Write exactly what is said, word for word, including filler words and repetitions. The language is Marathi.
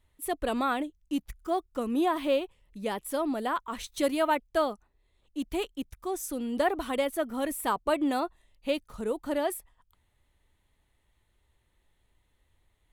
चं प्रमाण इतकं कमी आहे याचं मला आश्चर्य वाटतं. इथे इतकं सुंदर भाड्याचं घर सापडणं हे खरोखरच